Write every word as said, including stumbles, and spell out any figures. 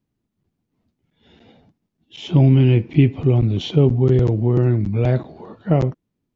So many people on the subway are wearing black workout